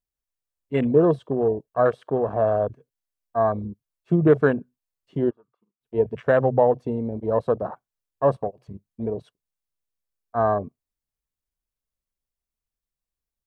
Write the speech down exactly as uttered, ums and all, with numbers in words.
in middle school, our school had um, two different tiers of teams. We had the travel ball team, and we also had the house ball team in middle school. Um,